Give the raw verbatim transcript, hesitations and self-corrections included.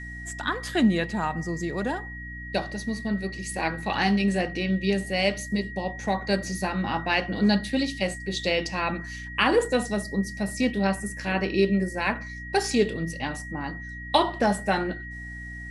antrainiert haben, Susi, oder? Doch, das muss man wirklich sagen. Vor allen Dingen, seitdem wir selbst mit Bob Proctor zusammenarbeiten und natürlich festgestellt haben, alles das, was uns passiert, du hast es gerade eben gesagt, passiert uns erstmal. Ob das dann